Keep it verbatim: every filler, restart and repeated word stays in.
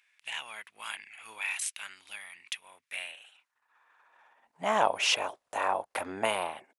Thou art one who hast unlearned to obey. Now shalt thou command